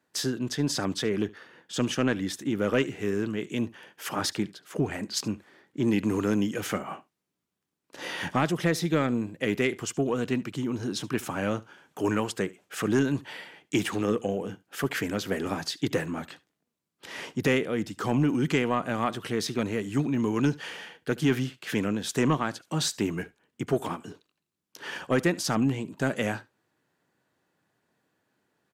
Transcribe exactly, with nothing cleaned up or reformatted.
tiden til en samtale, som journalist Eva Reh havde med en fraskilt fru Hansen i nitten niogfyrre. Radioklassikeren er i dag på sporet af den begivenhed, som blev fejret grundlovsdag forleden, hundrede-året for kvinders valgret i Danmark. I dag og i de kommende udgaver af Radioklassikeren her i juni måned, der giver vi kvinderne stemmeret og stemme i programmet. Og i den sammenhæng, der er